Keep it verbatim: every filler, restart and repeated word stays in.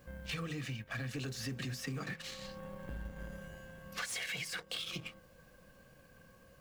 Eu levei para a Vila dos Hebreus, senhora. Você fez o quê?